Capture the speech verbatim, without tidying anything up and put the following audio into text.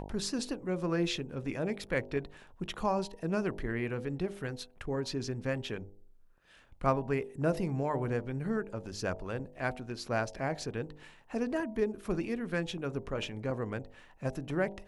persistent revelation of the unexpected which caused another period of indifference towards his invention. Probably nothing more would have been heard of the Zeppelin after this last accident had it not been for the intervention of the Prussian government at the direct